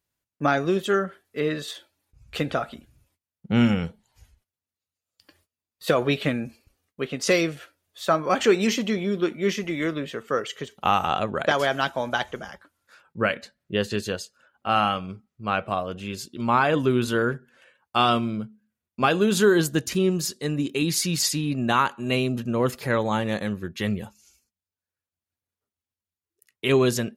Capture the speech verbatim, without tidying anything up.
My loser is Kentucky. Mm. So we can we can save some. Actually, you should do you you should do your loser first, because uh, right. that way I'm not going back to back. Right. Yes. Yes. Yes. Um. My apologies. My loser. Um. My loser is the teams in the A C C not named North Carolina and Virginia. It was an